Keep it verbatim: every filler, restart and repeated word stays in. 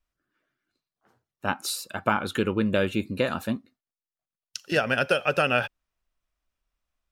that's about as good a window as you can get, I think. Yeah, I mean, I don't, I don't know